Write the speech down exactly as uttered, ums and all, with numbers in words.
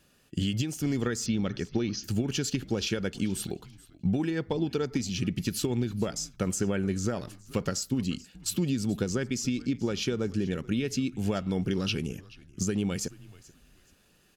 Единственный в России маркетплейс творческих площадок и услуг. Более полутора тысяч репетиционных баз, танцевальных залов, фотостудий, студий звукозаписи и площадок для мероприятий в одном приложении. Занимайся.